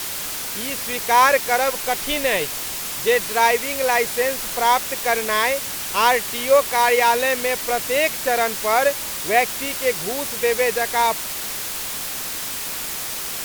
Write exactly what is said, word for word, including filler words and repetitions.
ई स्वीकार करब कठिन अछि जे ड्राइविंग लाइसेंस प्राप्त करनाइ आरटीओ कार्यालयमे प्रत्येक चरण पर व्यक्तिके घूस देबे जकाँ